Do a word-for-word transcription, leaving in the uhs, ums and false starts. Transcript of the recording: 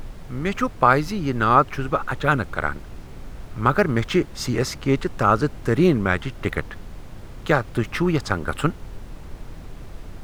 مےٚ چھُ پَے زِ یہ ناد چھُس بہٕ اچانک کران، مگر مےٚ چھِ سی ایس کے چہِ تازٕ ترین میچٕچ ٹکٹ۔ کیٛاہ تُہۍ چھِوٕ یژھان گژھُن؟